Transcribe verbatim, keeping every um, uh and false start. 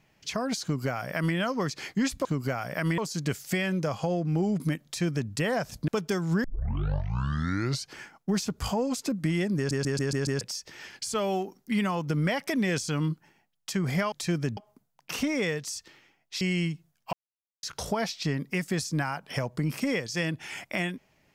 charter school guy. I mean, in other words, you're supposed to guy. I mean, you're supposed to defend the whole movement to the death. But the real is we're supposed to be in this, this, this, this, this. So, you know, the mechanism to help to the kids, she always question if it's not helping kids. And, and